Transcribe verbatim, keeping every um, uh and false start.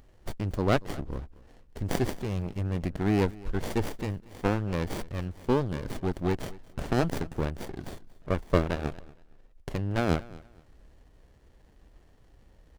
intellectual, consisting in the degree of persistent firmness and fullness with which consequences are thought out, cannot